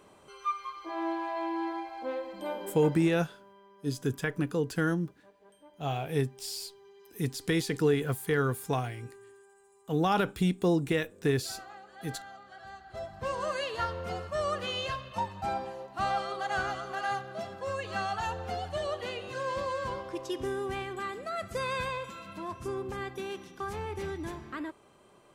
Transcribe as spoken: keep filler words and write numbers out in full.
Phobia is the technical term. Uh, it's it's basically a fear of flying. A lot of people get this. It's